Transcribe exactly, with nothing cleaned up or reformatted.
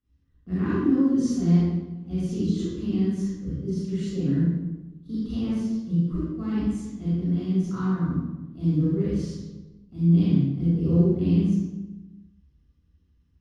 But I've noticed that, as he shook hands with Mister Skinner, he cast a quick glance at the man's arm and the wrist, and then at the old man's